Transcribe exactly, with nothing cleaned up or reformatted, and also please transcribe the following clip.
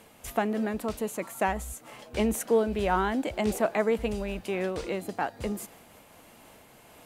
It's fundamental to success in school and beyond, and so everything we do is about